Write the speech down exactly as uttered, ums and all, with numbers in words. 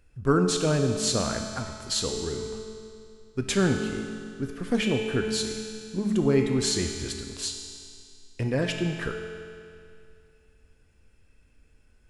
Bernstein and Syme out of the cell room. The turnkey, with professional courtesy, moved away to a safe distance. And Ashton Kirk